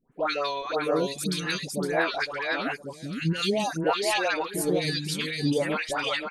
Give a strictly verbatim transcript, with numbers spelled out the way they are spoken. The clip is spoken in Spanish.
Cuando, cuando los niños estaban a colgar, no había, no había la voz de